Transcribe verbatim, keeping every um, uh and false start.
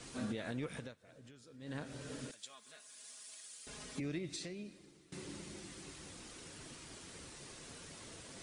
بأن يحذف جزء منها؟ الجواب لا، يريد شيء